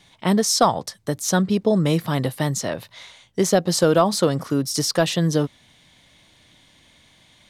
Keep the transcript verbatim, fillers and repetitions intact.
and assault that some people may find offensive. This episode also includes discussions of